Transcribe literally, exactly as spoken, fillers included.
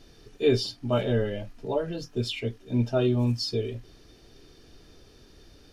It is, by area, the largest district in Taoyuan City.